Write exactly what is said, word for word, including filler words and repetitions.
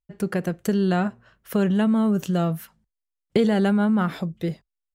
وكتبت لها For Lama with love إلى لما مع حبي.